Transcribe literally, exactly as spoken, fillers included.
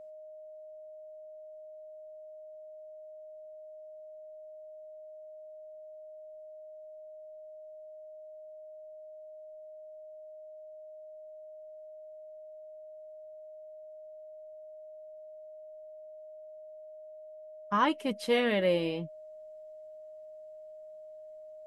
Ay, qué chévere.